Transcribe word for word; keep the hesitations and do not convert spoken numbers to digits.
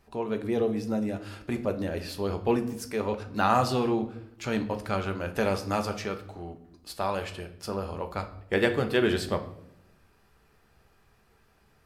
koľvek vierovyznania, prípadne aj svojho politického názoru, čo im odkážeme teraz na začiatku stále ešte celého roka. Ja ďakujem tebe, že si ma